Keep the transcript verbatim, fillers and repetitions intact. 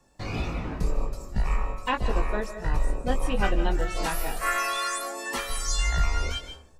After the first pass, let's see how the numbers stack up.